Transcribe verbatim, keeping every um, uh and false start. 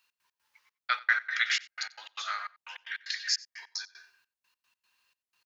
Other pictures also have only six symbols in it.